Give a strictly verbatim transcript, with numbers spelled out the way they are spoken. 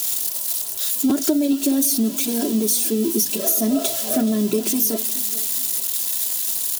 North America's nuclear industry is exempt from mandatory certification.